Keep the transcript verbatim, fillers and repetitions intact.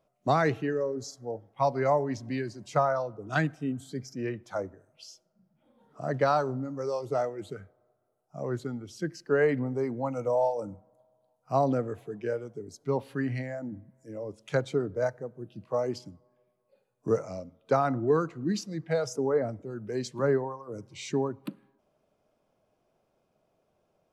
My heroes will probably always be, as a child, the nineteen sixty-eight Tigers. I gotta remember those. I was, a, I was in the sixth grade when they won it all, and I'll never forget it. There was Bill Freehand, you know, catcher, backup Ricky Price, and uh, Don Wirt, who recently passed away, on third base, Ray Orler at the short.